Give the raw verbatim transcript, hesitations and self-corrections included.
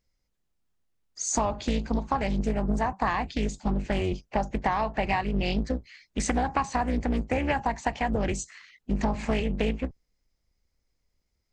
Só que, como eu falei, a gente teve alguns ataques quando foi para o hospital pegar alimento. E semana passada a gente também teve ataques saqueadores. Então foi bem